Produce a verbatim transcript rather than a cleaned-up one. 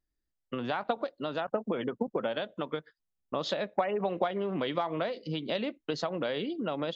Nó giá tốc ấy, nó giá tốc bởi lực hút của trái đất, nó nó sẽ quay vòng quanh mấy vòng đấy, hình elip rồi xong đấy nó mới